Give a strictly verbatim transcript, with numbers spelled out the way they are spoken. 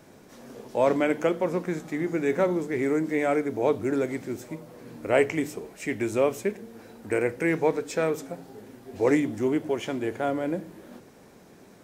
और मैंने कल परसों किसी टीवी पे देखा कि उसके हीरोइन कहीं आ रही थी, बहुत भीड़ लगी थी उसकी, rightly so, she deserves it. Director ये बहुत अच्छा है उसका, बॉडी जो भी पोर्शन देखा है मैंने,